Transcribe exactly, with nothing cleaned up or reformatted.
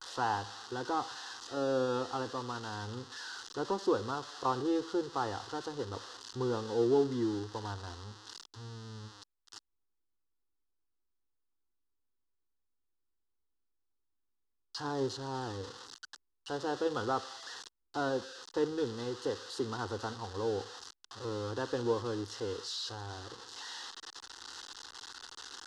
แฟลตแล้วก็เอออะไรประมาณนั้นแล้วก็สวยมากตอนที่ขึ้นไปอ่ะก็จะเห็นแบบเมืองโอเวอร์วิวประมาณนั้นใช่ใช่ใช่ใช่เป็นเหมือนแบบเออเป็นหนึ่งในเจ็ดสิ่งมหัศจรรย์ของโลกเออได้เป็น World Heritage ใช่